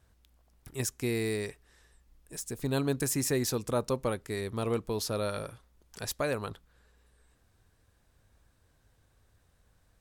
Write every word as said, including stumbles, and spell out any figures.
es que este, finalmente sí se hizo el trato para que Marvel pueda usar a, a Spider-Man.